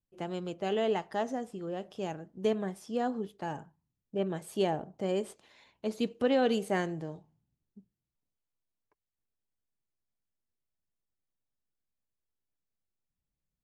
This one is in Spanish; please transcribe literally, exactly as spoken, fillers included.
me meto a lo de la casa, sí voy a quedar demasiado ajustada, demasiado. Entonces, estoy priorizando.